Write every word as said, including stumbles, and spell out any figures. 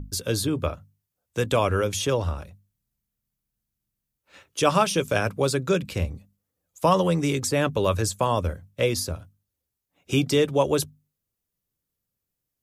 Azubah, the daughter of Shilhi. Jehoshaphat was a good king, following the example of his father, Asa. He did what was